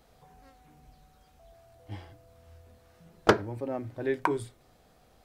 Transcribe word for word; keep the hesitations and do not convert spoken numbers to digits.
C'est bon, madame. Allez, le cause.